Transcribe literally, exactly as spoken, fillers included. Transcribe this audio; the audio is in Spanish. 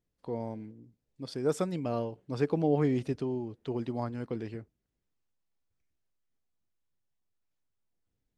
con, no sé, desanimado. No sé cómo vos viviste tu- tus últimos años de colegio.